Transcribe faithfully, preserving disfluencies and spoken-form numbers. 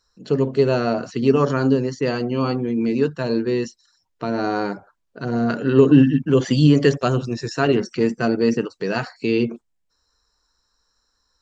Solo queda seguir ahorrando en ese año, año y medio, tal vez para ah, lo- los siguientes pasos necesarios, que es tal vez el hospedaje,